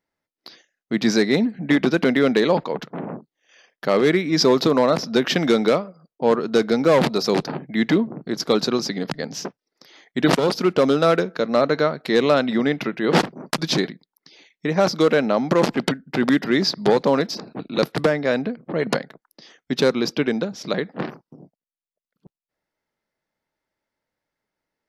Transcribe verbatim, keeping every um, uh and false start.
which is again due to the twenty-one day lockout. Kaveri is also known as Dakshin Ganga or the Ganga of the South due to its cultural significance. It flows through Tamil Nadu, Karnataka, Kerala and Union Territory of Puducherry. It has got a number of tributaries both on its left bank and right bank, which are listed in the slide.